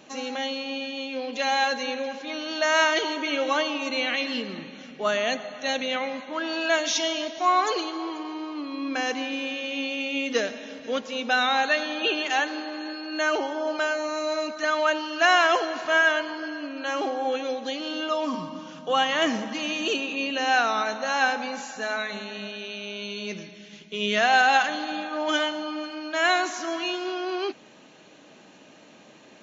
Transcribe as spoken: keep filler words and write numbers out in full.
مَن يُجَادِلُ فِي اللَّهِ بِغَيْرِ عِلْمٍ وَيَتَّبِعُ كُلَّ شَيْطَانٍ مَّرِيدٍ كُتِبَ عَلَيْهِ أَنَّهُ مَن تَوَلَّاهُ فَأَنَّهُ يُضِلُّهُ وَيَهْدِيهِ إِلَىٰ عَذَابِ السَّعِيرِ يَا